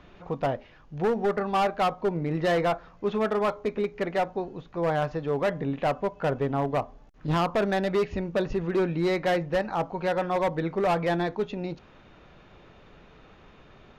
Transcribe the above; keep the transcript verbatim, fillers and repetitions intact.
होता है वो वाटरमार्क आपको मिल जाएगा। उस वाटरमार्क पे क्लिक करके आपको उसको यहाँ से जो होगा डिलीट आपको कर देना होगा। यहाँ पर मैंने भी एक सिंपल सी वीडियो ली है गाइस। देन आपको क्या करना होगा, बिल्कुल आगे आना है, कुछ नीचे